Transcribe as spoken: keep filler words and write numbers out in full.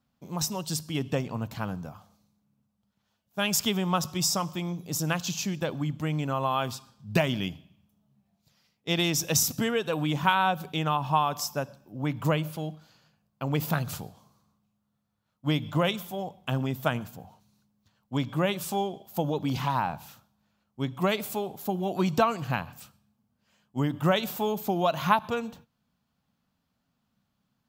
It must not just be a date on a calendar. Thanksgiving must be something, it's an attitude that we bring in our lives daily. It is a spirit that we have in our hearts that we're grateful and we're thankful. We're grateful and we're thankful. We're grateful for what we have. We're grateful for what we don't have. We're grateful for what happened.